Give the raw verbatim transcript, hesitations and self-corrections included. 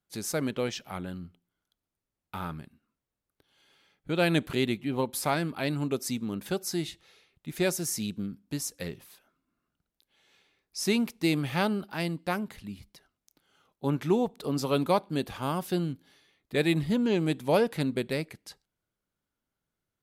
Sie sei mit euch allen. Amen. Hört eine Predigt über Psalm hundertsiebenundvierzig, die Verse sieben bis elf. Singt dem Herrn ein Danklied und lobt unseren Gott mit Harfen, der den Himmel mit Wolken bedeckt